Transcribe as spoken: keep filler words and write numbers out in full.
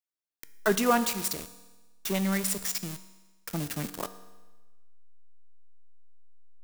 are due on Tuesday, January sixteenth, twenty twenty-four.